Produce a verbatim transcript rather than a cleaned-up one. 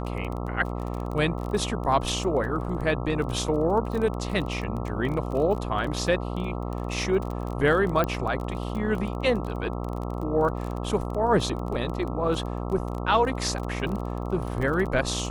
came back when Mister Bob Sawyer, who had been absorbed in attention during the whole time, said he should very much like to hear the end of it, for so far as it went, it was, without exception, the very best